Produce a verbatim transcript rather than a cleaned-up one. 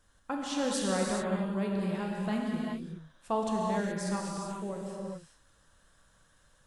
I'm sure, sir, I don't know rightly how to thank you, faltered Mary softly forth.